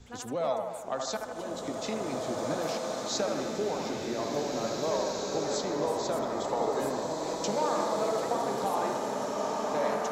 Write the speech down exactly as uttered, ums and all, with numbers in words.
As well, our south winds continuing to diminish. seventy-four should be our overnight low. We'll see low seventies fall in. Tomorrow, another partly cloudy.